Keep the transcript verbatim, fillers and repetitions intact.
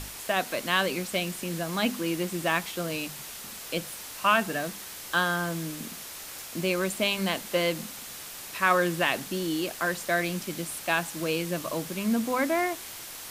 upset, but now that you're saying seems unlikely, this is actually, it's positive. Um, they were saying that the powers that be are starting to discuss ways of opening the border.